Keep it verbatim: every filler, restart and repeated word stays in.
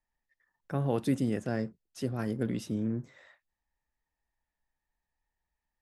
刚好我最近也在计划一个旅行，